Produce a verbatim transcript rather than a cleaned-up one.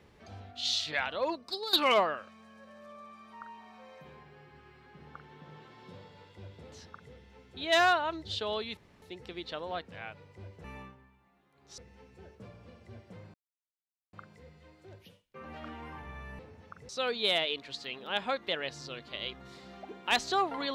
Shadow Glitter! Yeah, I'm sure you think of each other like that. So yeah, interesting. I hope their S is okay. I still really